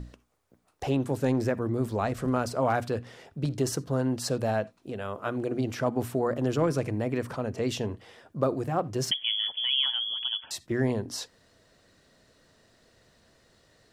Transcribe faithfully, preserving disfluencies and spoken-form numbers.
painful things that remove life from us. Oh, I have to be disciplined so that, you know, I'm going to be in trouble for it. And there's always like a negative connotation. But without discipline, experience